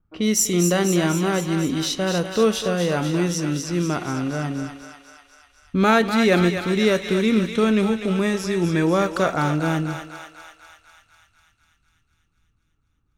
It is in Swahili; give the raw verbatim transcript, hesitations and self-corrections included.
Kisi ndani ya maji ni ishara tosha ya mwezi mzima angani. Maji yametulia tuli mtoni huku mwezi umewaka angani.